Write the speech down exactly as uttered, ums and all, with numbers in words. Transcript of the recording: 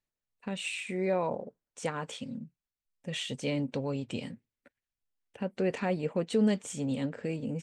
他需要家庭的时间多一点，他对他以后就那几年可以影